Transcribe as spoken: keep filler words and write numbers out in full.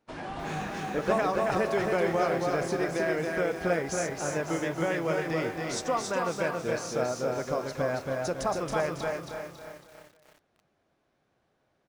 They're, they're doing very well, actually. They're sitting there in third place, and they're moving very well indeed. Strong man event, this, uh, the, the Cox pair. It's a tough event.